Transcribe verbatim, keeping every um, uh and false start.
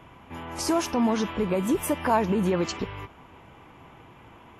Все, что может пригодиться каждой девочке.